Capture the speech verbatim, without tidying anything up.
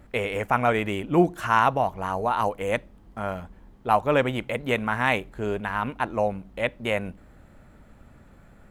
เอ๋ฟังเราดีๆลูกค้าบอกเราว่าเอาเอสเออเราก็เลยไปหยิบเอสเย็นมาให้คือน้ำอัดลมเอสเย็น